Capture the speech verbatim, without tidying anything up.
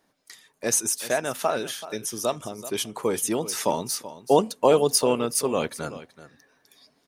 Es ist ferner falsch, den Zusammenhang zwischen Kohäsionsfonds und Eurozone zu leugnen.